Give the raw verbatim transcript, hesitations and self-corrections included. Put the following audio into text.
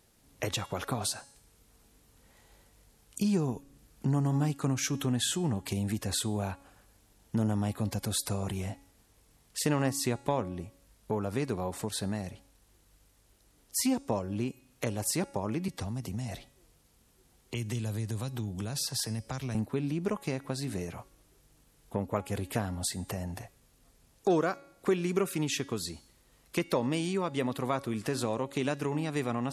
è già qualcosa. Io non ho mai conosciuto nessuno che in vita sua non ha mai contato storie, se non è zia Polly, o la vedova, o forse Mary. Zia Polly è la zia Polly di Tom e di Mary. E della vedova Douglas se ne parla in quel libro che è quasi vero. Con qualche ricamo, si intende. Ora, quel libro finisce così: che Tom e io abbiamo trovato il tesoro che i ladroni avevano nascosto